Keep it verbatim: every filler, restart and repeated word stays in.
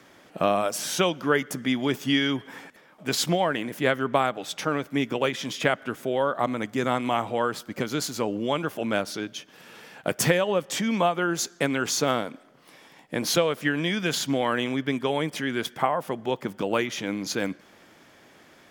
Uh, so great to be with you this morning. If you have your Bibles, turn with me, Galatians chapter four. I'm going to get on my horse because this is a wonderful message. A tale of two mothers and their son. And so if you're new this morning, we've been going through this powerful book of Galatians, and